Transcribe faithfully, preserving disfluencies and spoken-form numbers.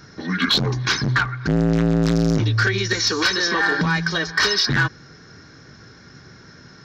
He decrees they surrender, smoke a Wyclef Kush now.